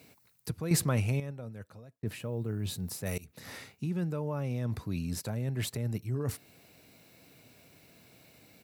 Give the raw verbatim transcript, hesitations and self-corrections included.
to place my hand on their collective shoulders and say, even though I am pleased, I understand that you're a